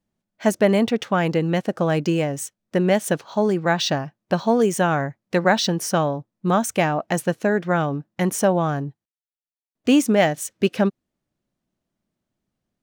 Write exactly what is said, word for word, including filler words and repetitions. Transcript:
has been intertwined in mythical ideas, the myths of Holy Russia, the Holy Tsar, the Russian soul, Moscow as the Third Rome, and so on. These myths become